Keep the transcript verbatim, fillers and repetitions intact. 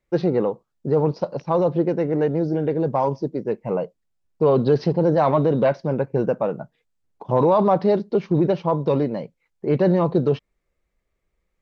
দেশে গেলেও, যেমন সা- সাউথ আফ্রিকাতে গেলে, নিউজিল্যান্ডে গেলে বাউন্সি পিচে খেলায়। তো যে সেখানে যে আমাদের ব্যাটসম্যানরা খেলতে পারে না। ঘরোয়া মাঠের তো সুবিধা সব দলই নাই, তো এটা নিয়ে ওকে দোষ